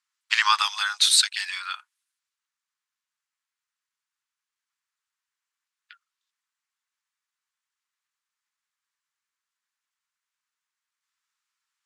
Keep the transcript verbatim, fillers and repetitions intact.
Bilim adamlarını tutsak ediyordu.